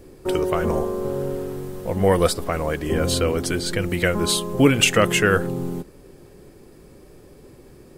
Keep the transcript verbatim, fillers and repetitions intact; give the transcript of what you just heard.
to the final, or more or less the final idea. So it's it's going to be kind of this wooden structure